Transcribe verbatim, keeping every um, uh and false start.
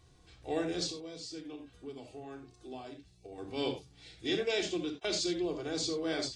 or an S O S signal with a horn, light, or both. The international distress signal of an S O S